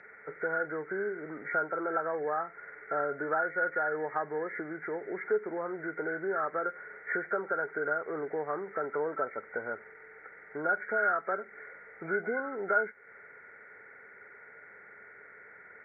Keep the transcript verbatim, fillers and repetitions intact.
सकते हैं, जो कि सेंटर में लगा हुआ डिवाइस है, चाहे वो हब हो, स्विच हो, उसके थ्रू हम जितने भी यहाँ पर सिस्टम कनेक्टेड है उनको हम कंट्रोल कर सकते हैं। नेक्स्ट है यहाँ पर विद इन द